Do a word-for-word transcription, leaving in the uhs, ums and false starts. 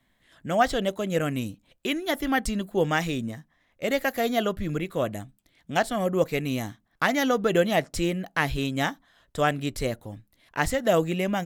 Nowacho ne konyero ni, in nyathi matin kuom ahinya, ere kaka inyalo pimri koda? Ng'atno nodwoke niya, anyalo bedo ni atin ahinya, to an gi teko. Asedhawo gi le